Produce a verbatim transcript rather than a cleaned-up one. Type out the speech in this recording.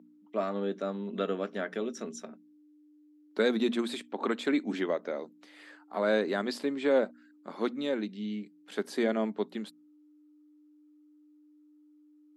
plánuji tam darovat nějaké licence. To je vidět, že už jsi pokročilý uživatel. Ale já myslím, že hodně lidí přeci jenom pod tím